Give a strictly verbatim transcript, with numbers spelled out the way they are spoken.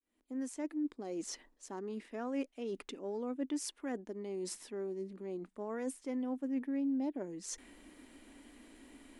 In the second place, Sammy fairly ached all over to spread the news through the green forest and over the green meadows.